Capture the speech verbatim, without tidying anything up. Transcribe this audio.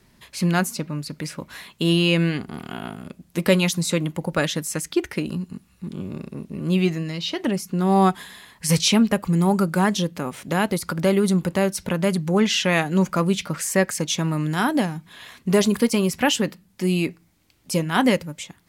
семнадцать я, по-моему, записывал. И ты, конечно, сегодня покупаешь это со скидкой, невиданная щедрость, но зачем так много гаджетов, да? То есть, когда людям пытаются продать больше, ну, в кавычках, секса, чем им надо, даже никто тебя не спрашивает, ты... тебе надо это вообще?